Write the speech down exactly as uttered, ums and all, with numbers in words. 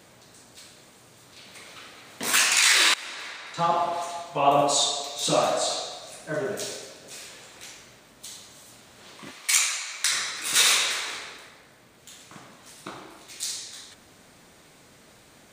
Top, bottoms, sides, everything.